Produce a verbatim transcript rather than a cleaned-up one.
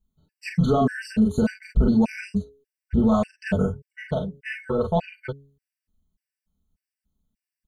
drum it's uh, pretty wild, pretty wild better. Okay, for the